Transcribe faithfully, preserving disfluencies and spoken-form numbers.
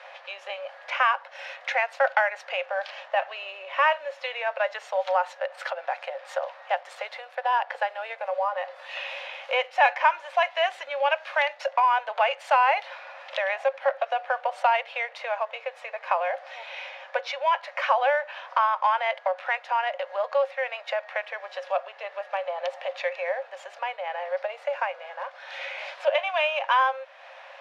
using tap transfer artist paper that we had in the studio, but I just sold the last of it. It's coming back in, so you have to stay tuned for that because I know you're going to want it. It uh, comes just like this, and you want to print on the white side. There is a pur the purple side here too. I hope you can see the color. But you want to color uh, on it or print on it. It will go through an inkjet printer, which is what we did with my Nana's picture here. This is my Nana. Everybody say hi, Nana. So anyway, um,